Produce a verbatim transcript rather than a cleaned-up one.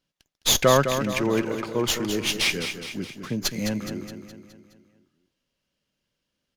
Stark enjoyed a close relationship with Prince Andrew.